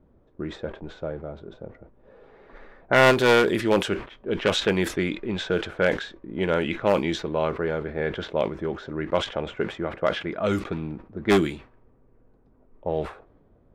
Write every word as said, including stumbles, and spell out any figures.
reset and save as, et cetera. And uh, if you want to adjust any of the insert effects, you know, you can't use the library over here. Just like with the auxiliary bus channel strips, you have to actually open the G U I of